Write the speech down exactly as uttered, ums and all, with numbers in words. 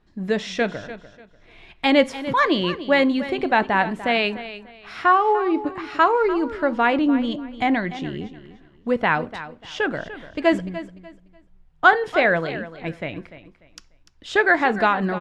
the sugar. And it's and funny it's funny when you when think you about think that about and that say, say, how are you how are you providing me energy, energy without, without sugar? sugar? Because, because unfairly, unfairly, I think, sugar has gotten a